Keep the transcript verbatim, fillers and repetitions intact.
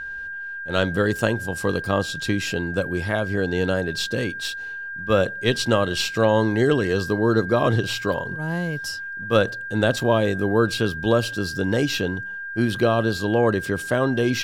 And I'm very thankful for the Constitution that we have here in the United States. But it's not as strong nearly as the Word of God is strong. Right. But, and that's why the Word says, blessed is the nation whose God is the Lord. If your foundation